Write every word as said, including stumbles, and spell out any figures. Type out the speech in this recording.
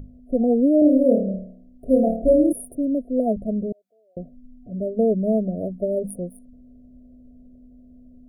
from a real room came a thin stream of light under a door, and a low murmur of voices.